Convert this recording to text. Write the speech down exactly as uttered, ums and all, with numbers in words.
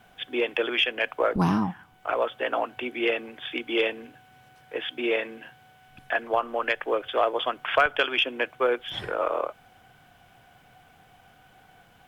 S B N Television Network. Wow. I was then on T V N, C B N, S B N, and one more network. So I was on five television networks. Uh,